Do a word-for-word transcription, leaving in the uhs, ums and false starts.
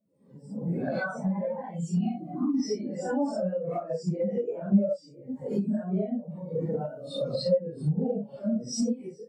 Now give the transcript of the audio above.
al siguiente, ¿no? Sí, estamos hablando para el siguiente y al medio siguiente. Y también un punto de los conceptos muy importantes, sí, que es